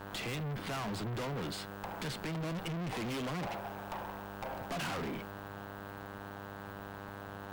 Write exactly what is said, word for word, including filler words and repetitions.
ten thousand dollars to spend on anything you like. But hurry,